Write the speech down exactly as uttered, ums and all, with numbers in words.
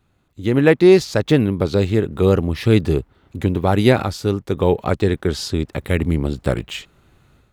ییٚمہِ لٹہِ سچن بظٲہِر غٲر مُشٲہِدٕ گِیُنٛد واریاہ اصٕل تہٕ گوٚو اترِکس سۭتۍ اکیڈمی منٛز درج۔